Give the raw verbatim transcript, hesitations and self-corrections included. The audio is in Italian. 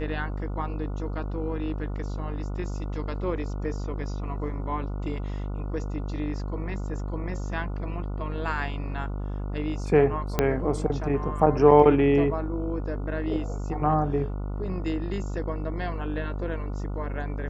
anche quando i giocatori, perché sono gli stessi giocatori spesso che sono coinvolti in questi giri di scommesse, scommesse anche molto online. Hai visto, sì, no? Sì, ho sentito, fagioli, criptovalute, bravissimo. Canali. Quindi lì secondo me un allenatore non si può arrendere